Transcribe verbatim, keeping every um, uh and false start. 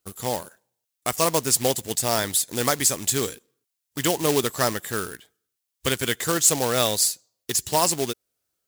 her car. I've thought about this multiple times, and there might be something to it. We don't know where the crime occurred, but if it occurred somewhere else, it's plausible that